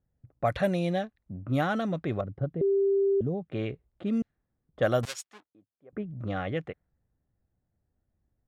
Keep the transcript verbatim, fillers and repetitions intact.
पठनेन ज्ञानमपि वर्धते, लोके किं चलदस्ति इत्यपि ज्ञायते।